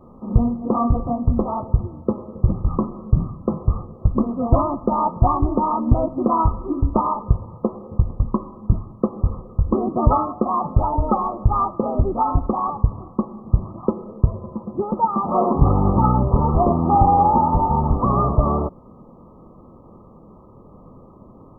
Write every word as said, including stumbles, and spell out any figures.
Against the unprotected body. Nigga won't stop coming on, making up his body. Nigga won't stop, Johnny won't stop, baby don't stop. You gotta move on to the floor.